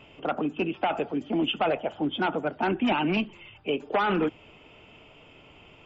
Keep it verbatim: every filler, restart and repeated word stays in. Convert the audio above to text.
tra Polizia di Stato e Polizia Municipale che ha funzionato per tanti anni, e quando